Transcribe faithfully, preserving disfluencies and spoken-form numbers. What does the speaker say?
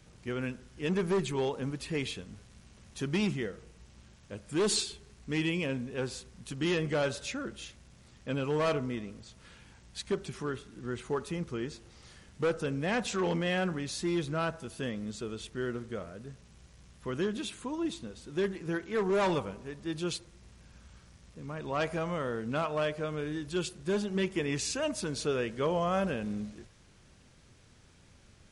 given an individual invitation to be here at this meeting and as to be in God's church and at a lot of meetings. Skip to first, verse fourteen, please. But the natural man receives not the things of the Spirit of God, for they're just foolishness. They're, they're irrelevant. It, it just, they might like them or not like them. It just doesn't make any sense, and so they go on and